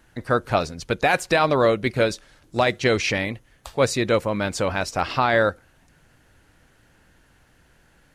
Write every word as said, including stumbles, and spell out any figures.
and Kirk Cousins. But that's down the road because, like Joe Schoen, Kwesi Adofo-Mensah has to hire